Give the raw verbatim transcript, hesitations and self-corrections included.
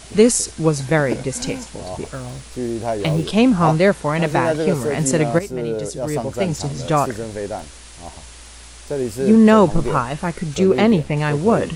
This was very distasteful to the Earl, and he came home therefore in a bad humor and said a great many disagreeable things to his daughter. "You know, Papa, if I could do anything, I would.